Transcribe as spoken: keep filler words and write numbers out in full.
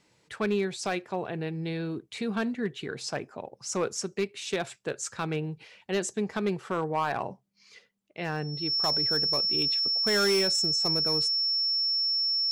twenty-year cycle and a new two hundred year cycle. So it's a big shift that's coming, and it's been coming for a while. And you've probably heard about the age of Aquarius and some of those